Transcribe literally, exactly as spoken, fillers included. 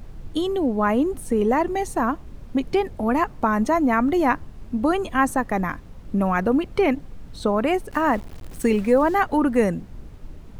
ᱤᱧ wine seller ᱢᱮᱥᱟ ᱢᱤᱫᱴᱟᱝ ᱚᱲᱟᱜ ᱯᱟᱸᱡᱟ ᱧᱟᱢ ᱨᱮᱭᱟᱜ ᱵᱟᱹᱧ ᱟᱸᱥ ᱟᱠᱟᱱᱟ ᱼ ᱱᱚᱶᱟ ᱫᱚ ᱢᱤᱫᱴᱟᱝ ᱥᱚᱨᱮᱥ ᱟᱨ ᱥᱤᱞᱜᱟᱹᱣᱟᱱᱟᱜ ᱩᱨᱜᱟᱹᱱ ᱾